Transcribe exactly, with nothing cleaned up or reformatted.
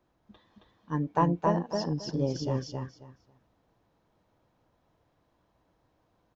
amb tanta senzillesa.